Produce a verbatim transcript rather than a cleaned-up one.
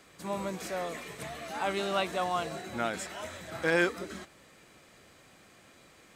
moment, so I really like that one. Nice. Uh,